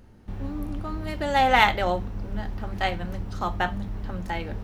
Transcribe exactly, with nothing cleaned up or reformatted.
ก็ไม่เป็นไรแหละเดี๋ยวทำใจแป๊บนึงขอแป๊บนึงทำใจก่อน